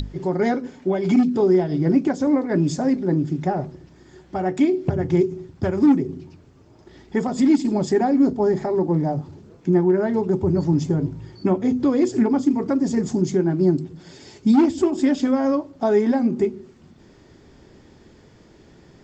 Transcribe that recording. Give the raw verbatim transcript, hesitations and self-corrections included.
de correr o al grito de alguien. Hay que hacerlo organizada y planificada. ¿Para qué? Para que perdure. Es facilísimo hacer algo y después dejarlo colgado. Inaugurar algo que después no funcione. No, esto es, lo más importante es el funcionamiento. Y eso se ha llevado adelante